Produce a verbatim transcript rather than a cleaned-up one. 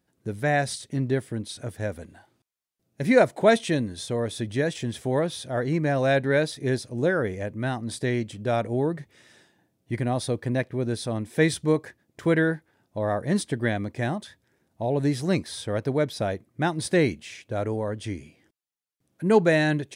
The Vast Indifference of Heaven. If you have questions or suggestions for us, our email address is larry at mountain stage dot org. You can also connect with us on Facebook, Twitter, or our Instagram account. All of these links are at the website mountain stage dot org. No band